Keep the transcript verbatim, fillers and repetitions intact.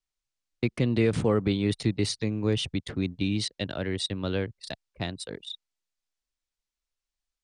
It can therefore be used to distinguish between these and other similar ca- cancers.